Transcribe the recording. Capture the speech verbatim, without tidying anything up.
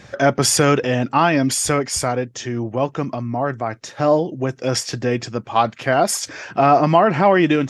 episode, and I am so excited to welcome Amard Vitel with us today to the podcast. Uh, Amard, how are you doing